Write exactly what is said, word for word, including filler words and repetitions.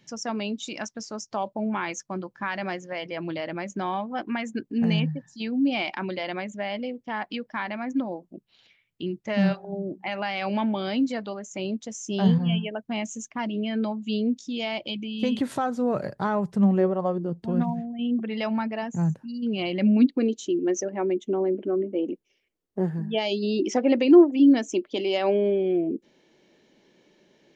socialmente as pessoas topam mais quando o cara é mais velho e a mulher é mais nova, mas n- nesse É. filme é a mulher é mais velha e o, ca- e o cara é mais novo. Hum. Então, ela é uma mãe de adolescente, assim, e aí Aham. ela conhece esse carinha novinho que é Quem ele. que faz o. Ah, tu não lembra o nome do Eu ator, né? não lembro, ele é uma Ah, tá. gracinha, ele é muito bonitinho, mas eu realmente não lembro o nome dele. E Aham. aí, só que ele é bem novinho, assim, porque ele é um